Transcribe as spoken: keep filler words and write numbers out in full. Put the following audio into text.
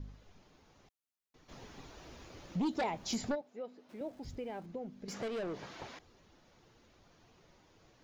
Витя, чеснок вез Леху Штыря в дом престарелых.